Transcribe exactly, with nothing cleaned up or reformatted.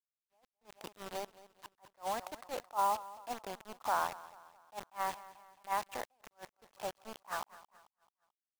Repeated, I go into pitfall and then you cry, and ask Master Edward to take me out.